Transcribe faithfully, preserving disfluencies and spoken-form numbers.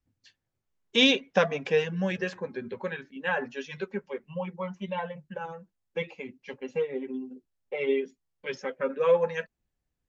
Y también quedé muy descontento con el final. Yo siento que fue muy buen final en plan de que, yo qué sé, el- eh, pues sacando a Bonnie